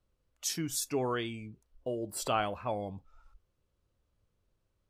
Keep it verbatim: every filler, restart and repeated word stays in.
two-story old-style home.